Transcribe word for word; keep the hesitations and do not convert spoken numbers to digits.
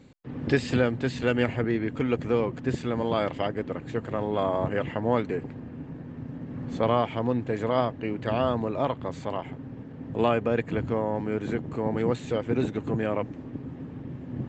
تسلم تسلم يا حبيبي، كلك ذوق، تسلم، الله يرفع قدرك، شكرا، الله يرحم والديك، صراحة منتج راقي وتعامل أرقى الصراحة. الله يبارك لكم ويرزقكم ويوسع في رزقكم يا رب.